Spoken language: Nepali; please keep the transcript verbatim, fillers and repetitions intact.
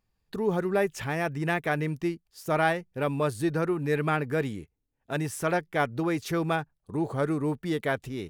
शत्रुहरूलाई छायाँ दिनाका निम्ति सराय र मस्जिदहरू निर्माण गरिए अनि सडकका दुवै छेउमा रुखहरू रोपिएका थिए।